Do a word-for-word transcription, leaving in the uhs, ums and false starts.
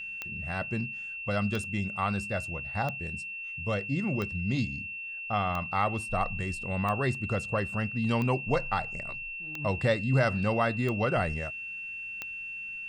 didn't happen, but I'm just being honest. That's what happens. But even with me, um, I was stopped based on my race because, quite frankly, you don't know what I am. Mm-hmm. Okay, you have no idea what I am.